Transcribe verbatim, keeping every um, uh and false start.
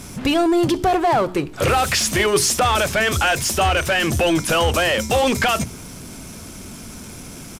Pilnīgi par velti. Raksti uz starfm at starfm punkt lv un kad